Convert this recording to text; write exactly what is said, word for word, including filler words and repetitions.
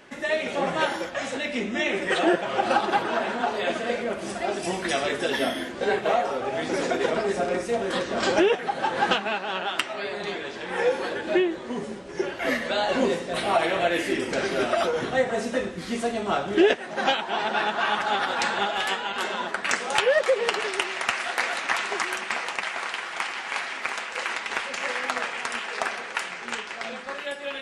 Dai, forma, se ne che me. Ya va già. Guarda, devi sapere sempre già. Ah, io pare sì. Ma io presidente chi sta chiamando?